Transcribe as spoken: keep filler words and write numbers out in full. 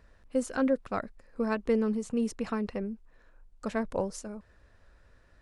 His under-clerk, who had been on his knees behind him, got up also.